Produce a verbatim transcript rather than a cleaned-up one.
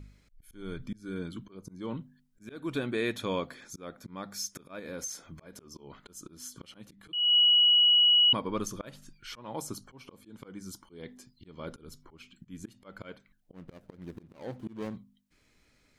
für diese super Rezension. Sehr guter N B A-Talk, sagt Max drei S. Weiter so. Das ist wahrscheinlich die kürzeste, aber das reicht schon aus. Das pusht auf jeden Fall dieses Projekt hier weiter. Das pusht die Sichtbarkeit und da freue ich mich auf jeden Fall auch drüber.